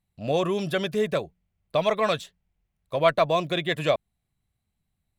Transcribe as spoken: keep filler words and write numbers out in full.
ମୋ' ରୁମ୍ ଯେମିତି ହେଇଥାଉ, ତମର କ'ଣ ଅଛି? କବାଟଟା ବନ୍ଦ କରିକି ଏଠୁ ଯାଅ ।